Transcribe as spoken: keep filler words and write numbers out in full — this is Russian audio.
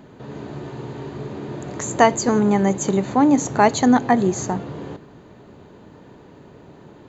кстати у меня на телефоне скачана алиса